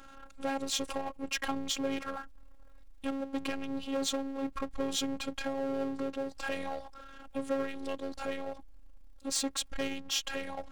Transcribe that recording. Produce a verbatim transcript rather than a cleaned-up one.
That is a thought which comes later. In the beginning he is only proposing to tell a little tale, a very little tale, a six-page tale.